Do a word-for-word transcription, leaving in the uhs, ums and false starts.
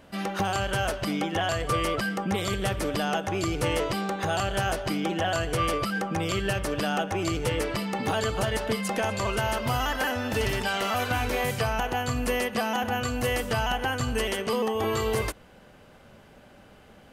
हरा पीला है नीला गुलाबी है, हरा पीला है नीला गुलाबी है। भर भर पिचका मोला मारन देना, रंग डारन दे डारन दे डारन दे वो।